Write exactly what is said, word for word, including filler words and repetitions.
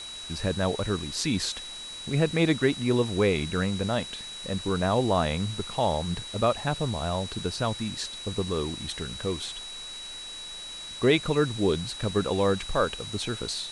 had now utterly ceased, we had made a great deal of way during the night, and were now lying becalmed about half a mile to the southeast of the low eastern coast. Grey-coloured woods covered a large part of the surface,